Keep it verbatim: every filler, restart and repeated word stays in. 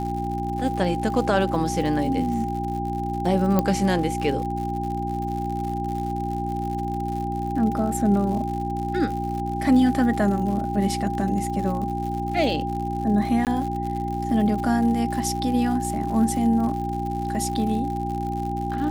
だったら行ったことあるかもしれないです。だいぶ昔なんですけど。なんかその、うん、カニを食べたのも嬉しかったんですけど、はい、その部屋、その旅館で貸し切り温泉温泉の貸し切り